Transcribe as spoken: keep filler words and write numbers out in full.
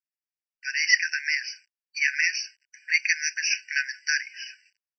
Pareix cada mes i, a més, publica mapes suplementaris.